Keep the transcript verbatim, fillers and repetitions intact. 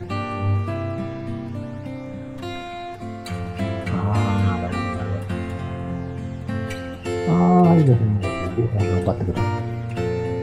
ああ、なるほど。ああ、いいですね。頑張ってください。